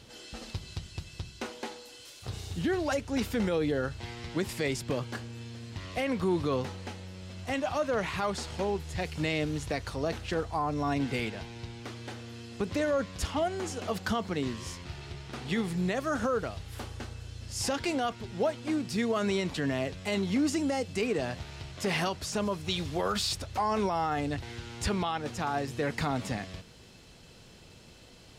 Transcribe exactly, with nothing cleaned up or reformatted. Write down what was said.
You're likely familiar with Facebook and Google and other household tech names that collect your online data. But there are tons of companies you've never heard of sucking up what you do on the internet and using that data to help some of the worst online to monetize their content.